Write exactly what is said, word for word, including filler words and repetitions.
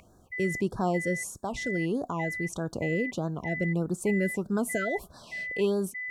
is because, especially as we start to age, and I've been noticing this with myself, is